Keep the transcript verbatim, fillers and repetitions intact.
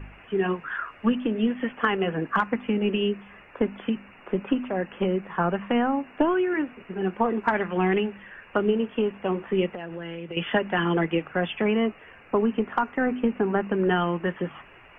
You know, we can use this time as an opportunity to teach, to teach our kids how to fail. Failure is, is an important part of learning, but many kids don't see it that way. They shut down or get frustrated. But we can talk to our kids and let them know this is